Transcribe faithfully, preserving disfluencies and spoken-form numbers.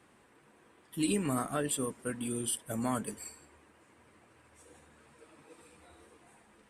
Lima also produced a model.